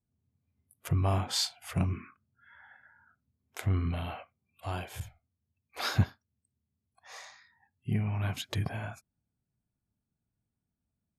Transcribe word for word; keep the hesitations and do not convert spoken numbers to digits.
from us, from from uh, life. You won't have to do that.